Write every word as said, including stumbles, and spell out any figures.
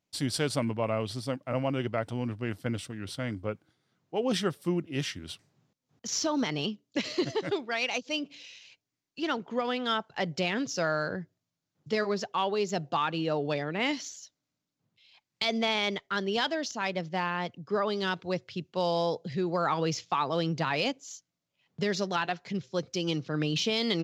So you said something about, I was just like, I don't want to get back to Luna to finish what you were saying, but what was your food issues? So many, right? I think, you know, growing up a dancer, there was always a body awareness. And then on the other side of that, growing up with people who were always following diets, there's a lot of conflicting information and